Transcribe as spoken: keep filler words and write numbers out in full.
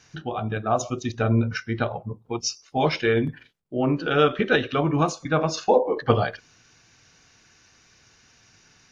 Intro an. Der Lars wird sich dann später auch noch kurz vorstellen. Und äh, Peter, ich glaube, du hast wieder was vorbereitet.